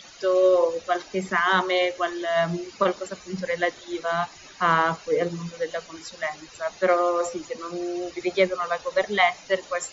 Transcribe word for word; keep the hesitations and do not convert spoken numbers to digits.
qualche esame, qual, qualcosa appunto relativa a, al mondo della consulenza, però sì, se non vi richiedono la cover letter, questo